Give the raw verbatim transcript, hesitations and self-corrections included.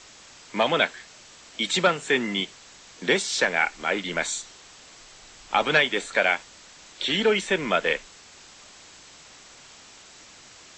まもなくいちばん線に列車が参ります。危ないですから黄色い線まで